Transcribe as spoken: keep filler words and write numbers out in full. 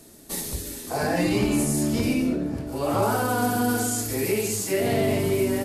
Аинский воскресенье.